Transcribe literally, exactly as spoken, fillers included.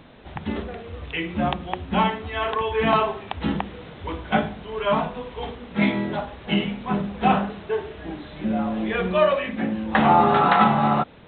En la montaña rodeado fue capturado con pinza y más tarde fusilado. Y el coro dice, ¡ah!